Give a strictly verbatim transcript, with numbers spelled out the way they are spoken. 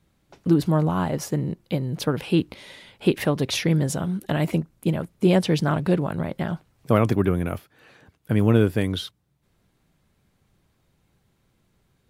lose more lives in, in sort of hate, hate-filled extremism. And I think, you know, the answer is not a good one right now. No, I don't think we're doing enough. I mean, one of the things